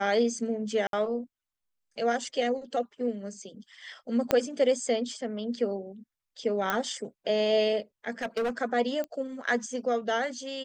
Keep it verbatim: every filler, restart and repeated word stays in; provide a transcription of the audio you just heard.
paz mundial, eu acho que é o top um, assim. Uma coisa interessante também que eu, que eu acho é aca- eu acabaria com a desigualdade